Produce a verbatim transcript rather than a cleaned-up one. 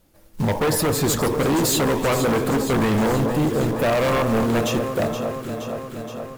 Ma questo si scoprì solo quando le truppe dei Monti entrarono nella città.